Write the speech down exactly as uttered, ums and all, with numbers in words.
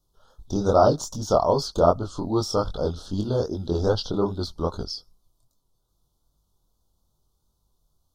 Den Reiz dieser Ausgabe verursacht ein Fehler in der Herstellung des Blockes.